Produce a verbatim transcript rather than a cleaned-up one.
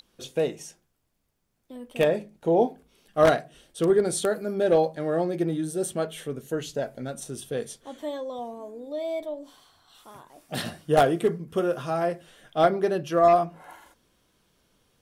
face. Okay. Okay, cool? All right, so we're going to start in the middle, and we're only going to use this much for the first step, and that's his face. I'll put it a little, a little high. Yeah, you could put it high. I'm going to draw